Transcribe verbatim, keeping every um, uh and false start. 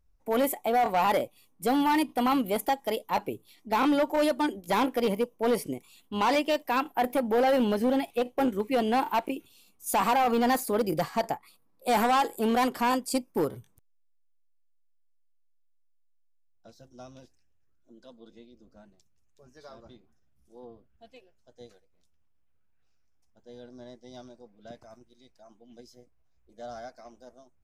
Police આવ્યા વારે જમવાની તમામ વ્યવસ્થા કરી આપી। ગામ લોકોએ પણ જાણ કરી હતી પોલીસને। માલિકે કામ અર્થે બોલાવી મજૂરોને એક પણ રૂપિયો ન આપી સહારા વિનાના છોડી દીધા હતા। અહેવાલ ઇમરાન ખાન, સિદ્ધપુર। असद नाम है उनका, बुर्के की दुकान है। कौन से गाँव का? वो फतेहगढ़ फतेहगढ़ के फतेहगढ़ में रहते। यहाँ मेरे को बुलाया काम के लिए, काम मुंबई से इधर आया, काम कर रहा हूँ।